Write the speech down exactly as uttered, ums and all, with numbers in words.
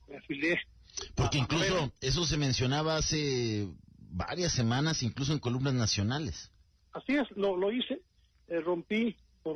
me afilié. Porque a, incluso a eso se mencionaba hace varias semanas, incluso en columnas nacionales. Así es, lo, lo hice, eh, rompí